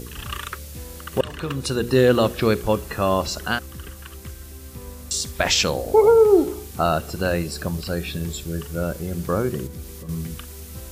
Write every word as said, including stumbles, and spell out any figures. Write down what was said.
Welcome to the Dear Lovejoy podcast and special. Uh, today's conversation is with uh, Ian Brodie from